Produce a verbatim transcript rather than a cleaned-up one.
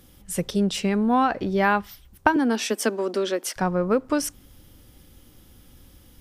закінчуємо. Я впевнена, що це був дуже цікавий випуск.